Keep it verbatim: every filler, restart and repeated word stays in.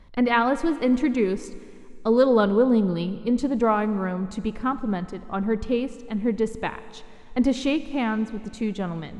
and Alice was introduced, a little unwillingly, into the drawing room to be complimented on her taste and her dispatch, and to shake hands with the two gentlemen.